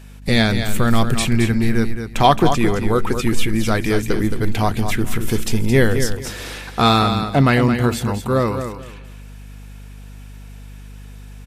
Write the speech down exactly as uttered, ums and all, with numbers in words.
and for an opportunity to me to talk with you and work with you through these ideas that we've been talking through for fifteen years, um, and my own personal growth.